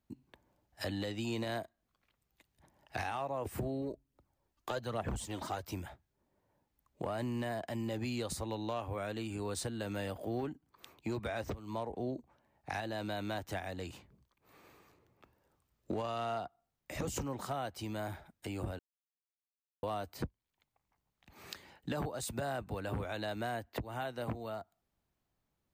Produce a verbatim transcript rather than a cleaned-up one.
الذين عرفوا قدر حسن الخاتمة، وأن النبي صلى الله عليه وسلم يقول: يبعث المرء على ما مات عليه. وحسن الخاتمة أيها الأخوات له أسباب وله علامات، وهذا هو